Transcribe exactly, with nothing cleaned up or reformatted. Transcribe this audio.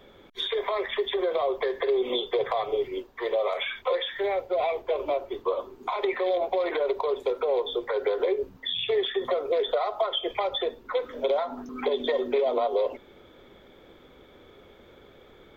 Se fac și celelalte trei mii de familii prin oraș. Își creează alternativă. Adică un boiler costă două sute de lei și își încălzește apa și face cât vrea pe cheltuiala lor.